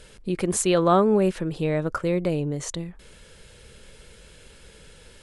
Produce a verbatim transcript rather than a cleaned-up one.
You can see a long way from here of a clear day, mister.